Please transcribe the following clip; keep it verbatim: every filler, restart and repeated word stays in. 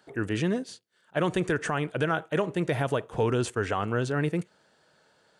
your vision is. I don't think they're trying, they're not, I don't think they have like quotas for genres or anything.